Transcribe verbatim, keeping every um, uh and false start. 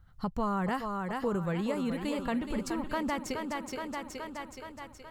அப்பாடா, ஒரு வழியா இருக்கைய கண்டுபிடிச்சு உட்கார்ந்தாச்சு.